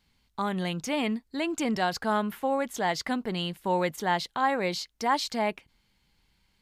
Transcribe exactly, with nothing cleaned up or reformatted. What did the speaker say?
On LinkedIn, linkedin.com forward slash company forward slash Irish dash tech